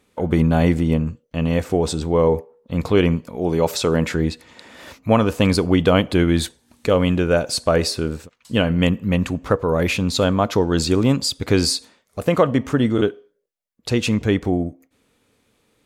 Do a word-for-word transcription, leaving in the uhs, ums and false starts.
will be Navy and, and Air Force as well, including all the officer entries. One of the things that we don't do is go into that space of, you know, men- mental preparation so much, or resilience, because I think I'd be pretty good at teaching people